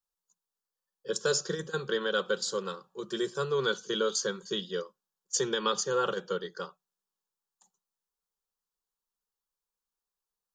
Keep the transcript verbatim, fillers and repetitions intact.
Está escrita en primera persona, utilizando un estilo sencillo, sin demasiada retórica.